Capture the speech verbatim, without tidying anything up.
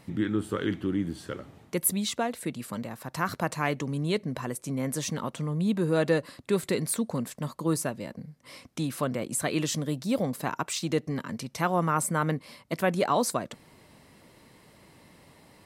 Der Zwiespalt für die von der Fatah-Partei dominierten palästinensischen Autonomiebehörde dürfte in Zukunft noch größer werden. Die von der israelischen Regierung verabschiedeten Antiterrormaßnahmen, etwa die Ausweitung